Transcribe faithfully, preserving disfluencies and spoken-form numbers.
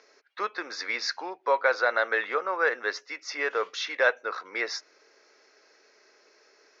W tutym zwisku pokaza na milionowe inwesticije do přidatnych měst.